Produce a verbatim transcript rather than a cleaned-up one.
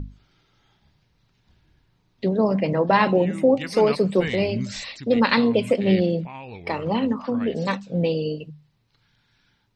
Đúng rồi, phải nấu ba bốn phút You given sôi up sùng sục lên. things to Nhưng mà ăn cái become sợi a mì cảm giác nó không bị follower-friend. nặng nề.